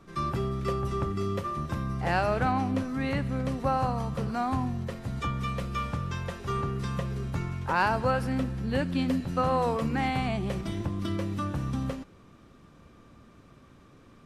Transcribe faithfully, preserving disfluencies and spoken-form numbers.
Out on the river, walk alone. I wasn't looking for a man.